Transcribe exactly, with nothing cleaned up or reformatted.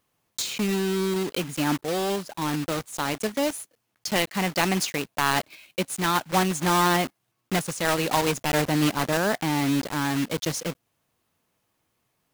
two examples on both sides of this to kind of demonstrate that it's not, one's not necessarily always better than the other, and um, it just, it